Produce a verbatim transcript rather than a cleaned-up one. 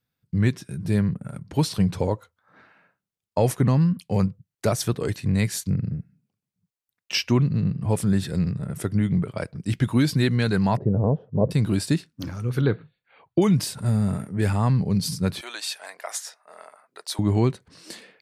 mit dem Brustring-Talk aufgenommen und das wird euch die nächsten Stunden hoffentlich ein Vergnügen bereiten. Ich begrüße neben mir den Martin Haaf. Martin, grüß dich. Ja, hallo Philipp. Und äh, wir haben uns natürlich einen Gast äh, dazu geholt,